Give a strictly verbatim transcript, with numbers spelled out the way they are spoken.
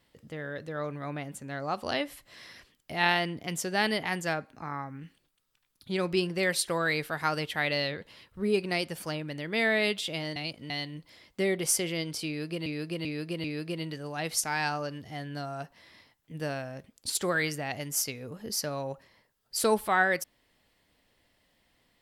their their own romance in their love life. And and so then it ends up, um, you know, being their story for how they try to reignite the flame in their marriage, and and then their decision to get into get into get into get into the lifestyle and and the the stories that ensue. So so far it's